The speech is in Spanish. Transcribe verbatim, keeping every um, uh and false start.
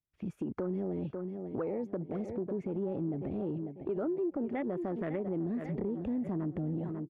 Tonele, where's the best pupusería in the Bay? ¿Y dónde encontrar la salsa verde más rica en San Antonio?